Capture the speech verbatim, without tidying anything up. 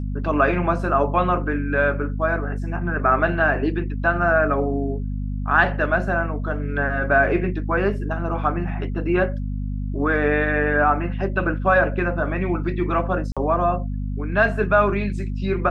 مطلعينه مثلا، او بانر بال بالفاير، بحيث ان احنا نبقى عملنا الايفنت بتاعنا لو عدى مثلا وكان بقى ايفنت كويس، ان احنا نروح عاملين الحته ديت وعاملين حته بالفاير كده فاهماني، والفيديوجرافر يصورها وننزل بقى وريلز كتير بقى.